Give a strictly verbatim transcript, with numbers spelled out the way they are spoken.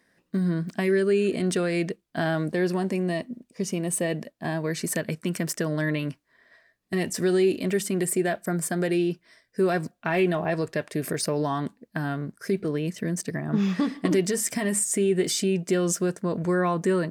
Mm-hmm. I really enjoyed, um, there was one thing that Christina said uh, where she said, I think I'm still learning. And it's really interesting to see that from somebody who I've, I know I've looked up to for so long, um, creepily through Instagram, and to just kind of see that she deals with what we're all dealing